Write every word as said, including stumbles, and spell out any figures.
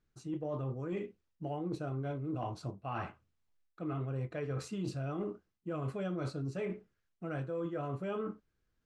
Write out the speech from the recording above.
子播道會網上嘅五堂崇拜，今日我哋繼續思想約翰福音嘅信息，我嚟到約翰福音